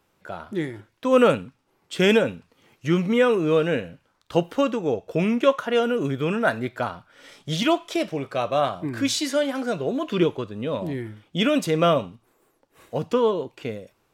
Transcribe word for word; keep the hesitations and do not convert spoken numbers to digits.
예. 또는 죄는 윤미향 의원을 덮어두고 공격하려는 의도는 아닐까 이렇게 볼까봐 음. 그 시선이 항상 너무 두렵거든요. 예. 이런 제 마음 어떻게